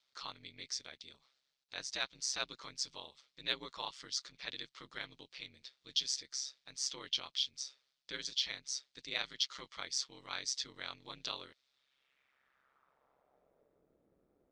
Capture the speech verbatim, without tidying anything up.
economy makes it ideal. As dApp and stablecoins evolve, the network offers competitive programmable payment, logistics, and storage options. There is a chance that the average C R O price will rise to around one dollar.